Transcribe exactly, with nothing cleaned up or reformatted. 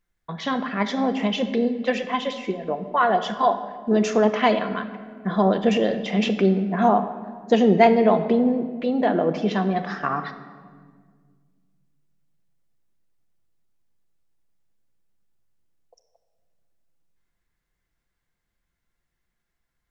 往上爬之后全是冰，就是它是雪融化了之后，因为出了太阳嘛，然后就是全是冰，然后就是你在那种冰冰的楼梯上面爬。